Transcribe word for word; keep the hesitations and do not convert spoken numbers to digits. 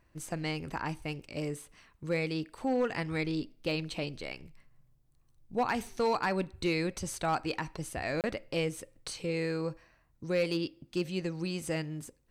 something that I think is really cool and really game-changing. What I thought I would do to start the episode is to really give you the reasons